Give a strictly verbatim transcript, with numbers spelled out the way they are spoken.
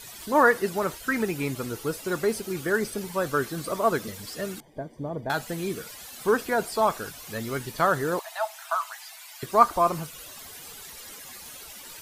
Lorent is one of three minigames on this list that are basically very simplified versions of other games, and that's not a bad thing either. First you had Soccer, then you had Guitar Hero, and now Kart Racing. If Rock Bottom has